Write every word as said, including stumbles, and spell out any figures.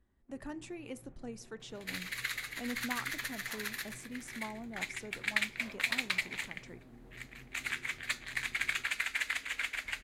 The country is the place for children, and if not the country, a city small enough so that one can get out into the country.